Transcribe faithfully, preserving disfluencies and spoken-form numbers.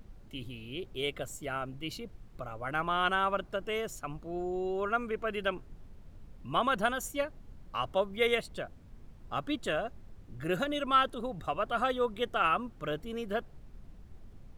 तिः एकस्यां दिशि प्रवणमाना वर्तते, सम्पूर्णं विपदिदम्, मम धनस्य अपव्ययश्च, अपि च गृहनिर्मातुः भवतः योग्यतां प्रतिनिधत्।